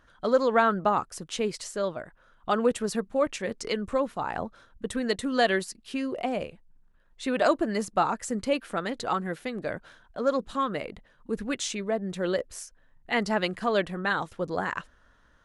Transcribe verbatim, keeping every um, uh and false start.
a little round box of chased silver, on which was her portrait in profile between the two letters Q A. She would open this box and take from it, on her finger, a little pomade with which she reddened her lips, and having colored her mouth would laugh.